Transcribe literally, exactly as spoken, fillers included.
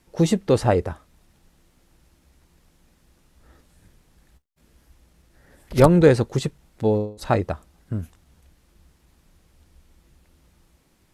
구십 도 사이다. 영 도에서 구십 도 사이다. 음.